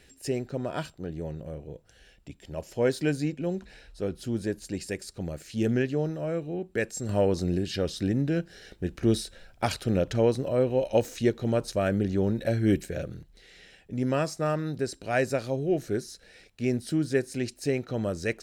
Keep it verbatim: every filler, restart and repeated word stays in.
zehn Komma acht Millionen Euro. Die Knopfhäusle-Siedlung soll zusätzlich sechs Komma vier Millionen Euro, Betzenhausen-Lischers-Linde mit plus achthunderttausend Euro auf vier Komma zwei Millionen erhöht werden. In die Maßnahmen des Breisacher Hofes gehen zusätzlich zehn Komma sechs